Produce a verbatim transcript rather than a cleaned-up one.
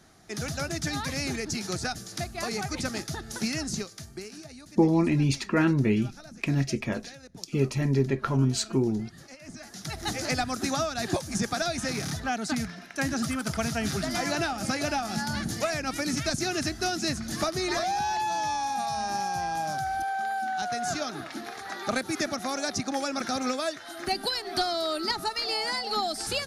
Lo han hecho increíble, chicos. ¿eh? Oye, escúchame, Fidencio, veía yo que... Born in East Granby, Connecticut, he attended the common school. El amortiguador, ahí, y se paraba y seguía. Claro, sí, treinta centímetros, cuarenta de impulso. Ahí ganabas, ahí ganabas. Bueno, felicitaciones entonces, familia. Atención. Repite, por favor, Gachi, ¿cómo va el marcador global? Te cuento, la familia Hidalgo,